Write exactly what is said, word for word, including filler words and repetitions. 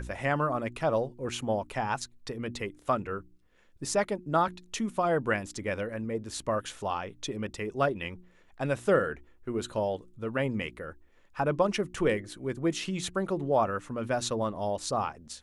with a hammer on a kettle or small cask to imitate thunder. The second knocked two firebrands together and made the sparks fly to imitate lightning. And the third, who was called the Rainmaker, had a bunch of twigs with which he sprinkled water from a vessel on all sides.